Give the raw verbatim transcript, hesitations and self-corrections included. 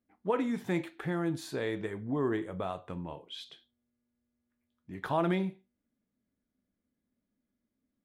What do you think parents say they worry about the most? The economy?